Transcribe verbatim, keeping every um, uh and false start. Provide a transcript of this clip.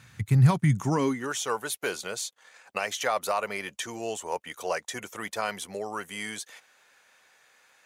It can help you grow your service business. Nice Jobs automated tools will help you collect two to three times more reviews.